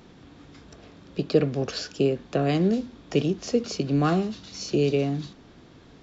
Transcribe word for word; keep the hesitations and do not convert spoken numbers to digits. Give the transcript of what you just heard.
петербургские тайны тридцать седьмая серия